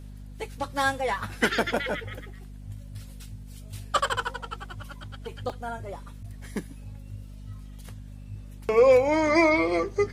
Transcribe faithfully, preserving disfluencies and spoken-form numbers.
TikTok na lang kaya. TikTok na lang kaya.